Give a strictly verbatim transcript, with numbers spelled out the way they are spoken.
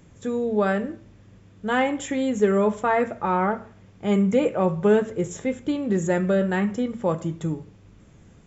two one nine three zero five R and date of birth is fifteen December nineteen forty two